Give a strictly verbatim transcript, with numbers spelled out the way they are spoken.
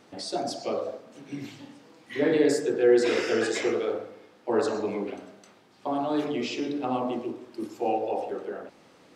Makes sense, but the idea is that there is a, there is a sort of a horizontal movement. Finally, you should allow people to fall off your pyramid.